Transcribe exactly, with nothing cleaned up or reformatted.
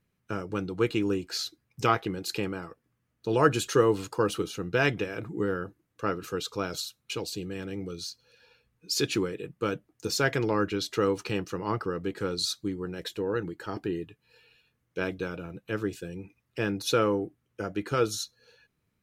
uh, when the WikiLeaks documents came out. The largest trove, of course, was from Baghdad, where Private First Class Chelsea Manning was situated. But the second largest trove came from Ankara because we were next door and we copied Baghdad on everything. And so uh, because